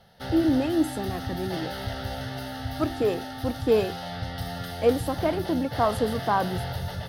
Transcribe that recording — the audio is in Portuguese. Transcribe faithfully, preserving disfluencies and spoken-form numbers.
imensa na academia. Por quê? Porque eles só querem publicar os resultados